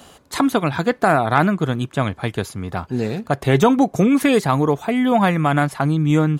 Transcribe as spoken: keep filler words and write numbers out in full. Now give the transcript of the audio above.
참석을 하겠다라는 그런 입장을 밝혔습니다. 네. 그러니까 대정부 공세장으로 활용할 만한 상임위원